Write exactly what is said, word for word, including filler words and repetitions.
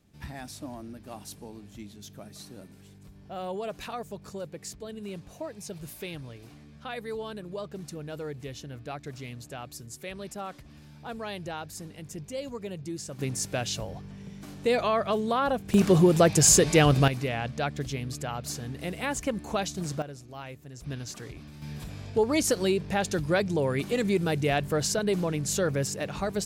pass on the gospel of Jesus Christ to others. Uh, what a powerful clip explaining the importance of the family. Hi, everyone, and welcome to another edition of Doctor James Dobson's Family Talk. I'm Ryan Dobson, and today we're going to do something special. There are a lot of people who would like to sit down with my dad, Doctor James Dobson, and ask him questions about his life and his ministry. Well, recently, Pastor Greg Laurie interviewed my dad for a Sunday morning service at Harvest